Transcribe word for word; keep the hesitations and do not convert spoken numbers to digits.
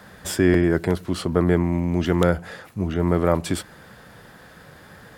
si, jakým způsobem je můžeme, můžeme v rámci